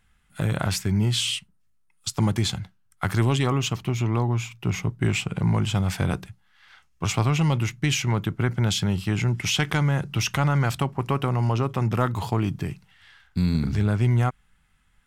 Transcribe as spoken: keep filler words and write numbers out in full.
ε, ασθενείς σταματήσανε. Ακριβώς για όλους αυτούς τους λόγους τους οποίους ε, μόλις αναφέρατε. Προσπαθούσαμε να τους πείσουμε ότι πρέπει να συνεχίζουν, τους, έκαμε, τους κάναμε αυτό που τότε ονομαζόταν drug holiday. Mm. Δηλαδή μια